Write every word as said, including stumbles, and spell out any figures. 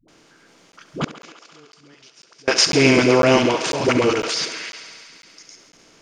That's game in the realm of automotives.